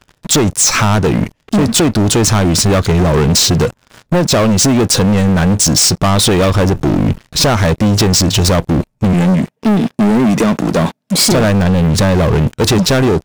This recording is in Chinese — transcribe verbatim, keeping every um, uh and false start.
最差的鱼，所以最毒最差鱼是要给老人吃的。那假如你是一个成年男子，十八岁要开始捕鱼，下海第一件事就是要捕女人鱼，嗯，女人鱼一定要捕到，再来男人鱼，再来老人鱼，而且家里有